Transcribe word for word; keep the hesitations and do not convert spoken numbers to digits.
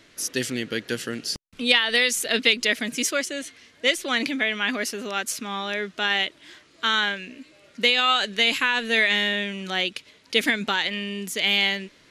It's definitely a big difference. Yeah, there's a big difference. These horses, this one compared to my horse is a lot smaller, but um, they all they have their own like different buttons, and